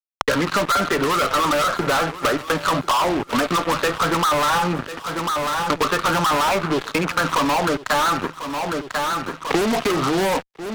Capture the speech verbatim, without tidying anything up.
E amigos são tão interior, ela tá na maior cidade do país, tá em São Paulo. Como é que não consegue fazer uma live? Não consegue fazer uma live, não consegue fazer uma live decente, transformar o mercado, transformar o mercado. Como que eu vou